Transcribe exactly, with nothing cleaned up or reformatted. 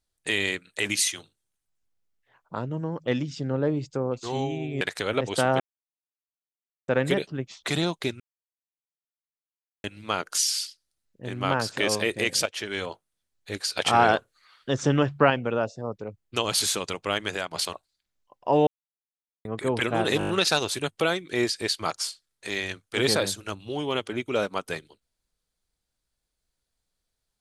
Eh, Elysium. Ah, no, no, Elysium no la he visto. No, Sí, tienes que verla porque es está, súper. estará en Cre- Netflix, Creo que en en Max. En en Max, Max, que es e- ok. ex H B O. Ex Ah, H B O. ese no es Prime, ¿verdad? Ese es otro. No, ese es otro. Prime es de Amazon. Oh, tengo que Que- Pero en una, en una buscarla. de esas dos, si no es Prime, es, es Max. Eh, pero Ok, esa es ok. una muy buena película de Matt Damon.